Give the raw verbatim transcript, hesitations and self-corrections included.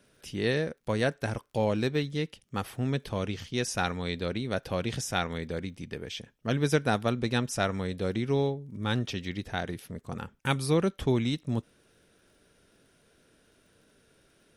باید در قالب یک مفهوم تاریخی سرمایه‌داری و تاریخ سرمایه‌داری دیده بشه. ولی بذارید اول بگم سرمایه‌داری رو من چجوری تعریف میکنم. ابزار تولید مت...